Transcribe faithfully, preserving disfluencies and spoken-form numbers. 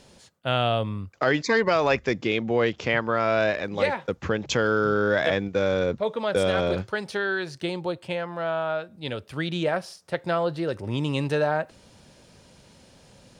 Um, Are you talking about like the Game Boy camera and like yeah. the printer the and the Pokemon the... Snap with printers, Game Boy camera, you know, three D S technology, like leaning into that?